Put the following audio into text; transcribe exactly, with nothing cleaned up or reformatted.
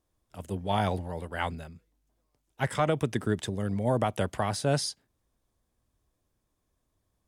of the wild world around them. I caught up with the group to learn more about their process